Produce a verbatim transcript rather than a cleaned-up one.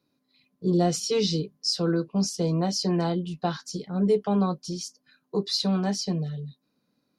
Il a siégé sur le conseil national du parti indépendantiste Option nationale.